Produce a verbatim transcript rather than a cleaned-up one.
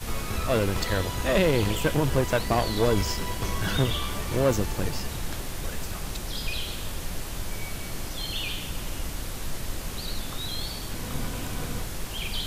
Oh, that'd been terrible. Hey, is that one place I thought was was a place, but it's not.